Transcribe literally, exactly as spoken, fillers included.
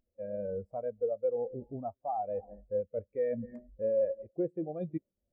eh, sarebbe davvero un, un affare, eh, perché eh, questi momenti